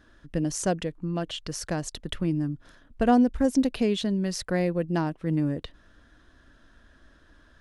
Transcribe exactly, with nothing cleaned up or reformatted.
been a subject much discussed between them, but on the present occasion Miss Grey would not renew it.